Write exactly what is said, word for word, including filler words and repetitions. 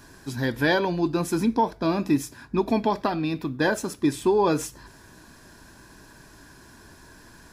revelam mudanças importantes no comportamento dessas pessoas